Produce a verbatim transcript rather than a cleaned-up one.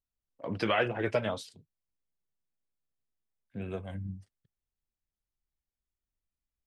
بتبقى عايزة حاجة تانية أصلا. اللي-